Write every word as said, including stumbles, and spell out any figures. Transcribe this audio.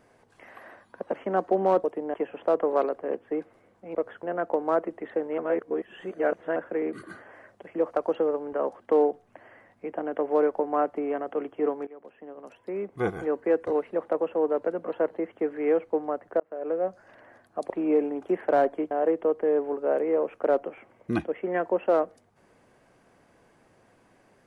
Καταρχήν να πούμε ότι είναι και σωστά το βάλατε έτσι. Είναι ένα κομμάτι της ενιαίας μέχρι το χίλια οκτακόσια εβδομήντα οκτώ. Ήταν το βόρειο κομμάτι, η Ανατολική Ρωμήλια όπως είναι γνωστή, Βέβαια. η οποία το χίλια οκτακόσια ογδόντα πέντε προσαρτήθηκε βιαίως, κομματικά θα έλεγα, από τη ελληνική Θράκη, άρα τότε Βουλγαρία ως κράτος. Ναι. Το χίλια εννιακόσια